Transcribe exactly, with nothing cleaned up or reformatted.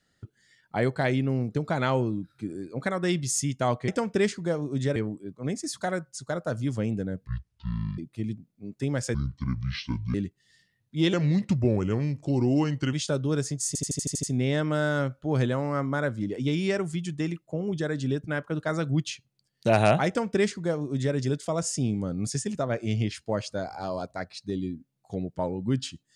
Aí eu caí num... Tem um canal... Um canal da A B C e tal. Que, aí tem um trecho que o Jared... Eu, eu nem sei se o, cara, se o cara tá vivo ainda, né? Porque ele não tem mais essa entrevista dele. E ele é muito bom. Ele é um coroa entrevistador, assim, de cinema. Porra, ele é uma maravilha. E aí era o vídeo dele com o Jared Leto na época do Kazaguchi. Uhum. Aí tem um trecho que o Jared Leto fala assim, mano. Não sei se ele tava em resposta ao ataque dele como Paulo Gucci.